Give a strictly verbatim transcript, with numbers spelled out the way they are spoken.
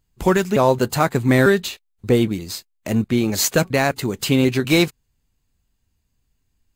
Reportedly all the talk of marriage, babies, and being a stepdad to a teenager gave